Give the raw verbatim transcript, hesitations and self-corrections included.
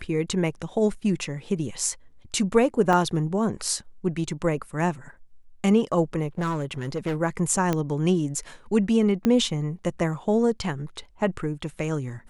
appeared to make the whole future hideous. To break with Osmond once would be to break forever. Any open acknowledgement of irreconcilable needs would be an admission that their whole attempt had proved a failure.